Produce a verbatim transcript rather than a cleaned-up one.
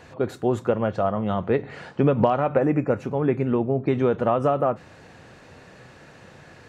को एक्सपोज करना चाह रहा हूँ यहाँ पे, जो मैं बारह पहले भी कर चुका हूँ, लेकिन लोगों के जो एतराज़ात